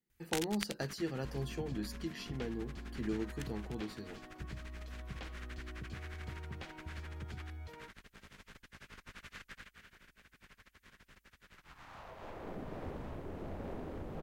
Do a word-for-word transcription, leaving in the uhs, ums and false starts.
Sa performance attire l'attention de Skil Shimano qui le recrute en cours de saison.